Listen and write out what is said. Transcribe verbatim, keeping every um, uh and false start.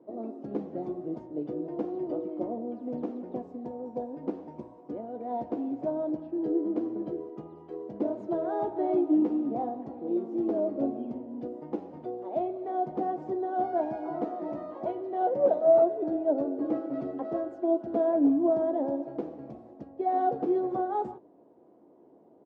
walking down this lane, but he calls me Casanova. Yeah, that is untrue. 'Cause my baby, I'm crazy over you. I ain't no Casanova, I ain't no Romeo. I don't smoke marijuana. Girl, you must